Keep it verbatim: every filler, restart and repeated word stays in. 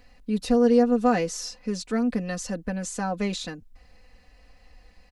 Utility of a vice, his drunkenness had been his salvation.